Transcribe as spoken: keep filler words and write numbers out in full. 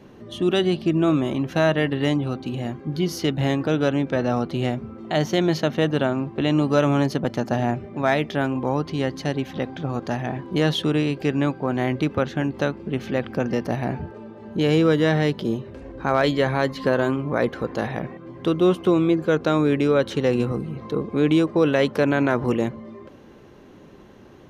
सूरज की किरणों में इंफ्रारेड रेंज होती है जिससे भयंकर गर्मी पैदा होती है। ऐसे में सफ़ेद रंग प्लेन को गर्म होने से बचाता है। वाइट रंग बहुत ही अच्छा रिफ्लेक्टर होता है। यह सूर्य की किरणों को नब्बे परसेंट तक रिफ्लेक्ट कर देता है। यही वजह है कि हवाई जहाज का रंग वाइट होता है। तो दोस्तों, उम्मीद करता हूँ वीडियो अच्छी लगी होगी, तो वीडियो को लाइक करना ना भूलें।